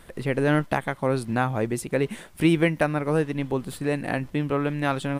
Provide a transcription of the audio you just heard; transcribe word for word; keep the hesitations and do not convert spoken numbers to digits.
সেটা যেন টাকা খরচ না হয়। বেসিক্যালি ফ্রি ইভেন্ট টানার কথাই তিনি বলতেছিলেন অ্যান্ড পিন প্রবলেম নিয়ে আলোচনা